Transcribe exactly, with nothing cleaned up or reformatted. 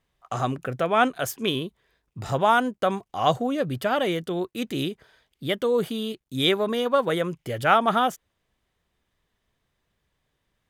अहं कृतवान् अस्मि भवान् तम् आहूय विचारयतु इति यतोहि एवमेव वयं त्यजामः